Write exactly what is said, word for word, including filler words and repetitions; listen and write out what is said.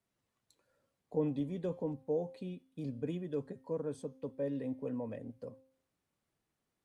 Condivido con pochi il brivido che corre sottopelle in quel momento.